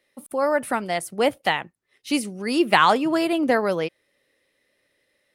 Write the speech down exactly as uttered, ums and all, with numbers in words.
forward from this with them. She's reevaluating their relationship.